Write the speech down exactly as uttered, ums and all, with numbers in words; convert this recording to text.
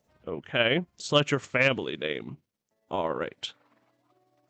Okay. Select your family name. All right.